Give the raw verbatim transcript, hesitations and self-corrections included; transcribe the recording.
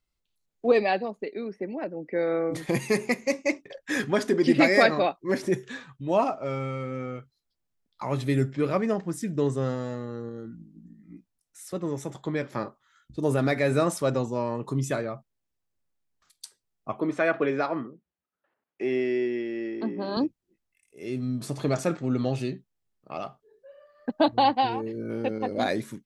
Ouais, mais attends, c'est eux ou c'est moi, donc euh... Moi, je te mets tu des fais quoi, barrières. Hein. toi? Moi, je te- Moi euh, alors, je vais le plus rapidement possible dans un... Soit dans un centre commercial, enfin, soit dans un magasin, soit dans un commissariat. Alors, commissariat pour les armes Mhm. et, et centre commercial pour le manger. Voilà. Donc, Très euh, voilà, pratique. il faut,